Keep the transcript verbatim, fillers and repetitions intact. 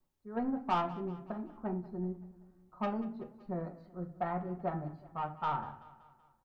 During the fighting, Saint Quentin's College Church was badly damaged by fire.